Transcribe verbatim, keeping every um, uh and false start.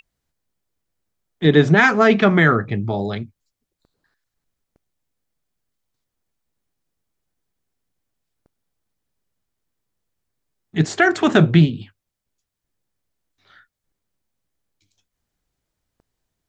It is not like American bowling. It starts with a B.